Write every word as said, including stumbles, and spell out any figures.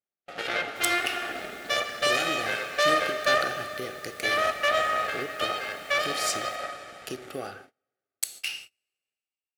Rwanda tye ki kaka adek keken Ruto, Tutsi ki Twa.